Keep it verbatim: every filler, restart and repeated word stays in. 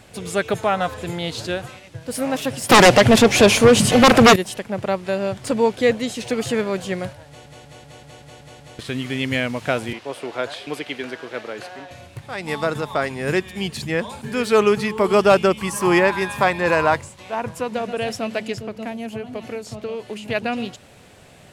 Zakopana w tym mieście. To jest nasza historia, tak? Nasza przeszłość. Warto wiedzieć tak naprawdę, co było kiedyś i z czego się wywodzimy. Jeszcze nigdy nie miałem okazji posłuchać muzyki w języku hebrajskim. Fajnie, bardzo fajnie, rytmicznie. Dużo ludzi, pogoda dopisuje, więc fajny relaks. Bardzo dobre są takie spotkania, żeby po prostu uświadomić.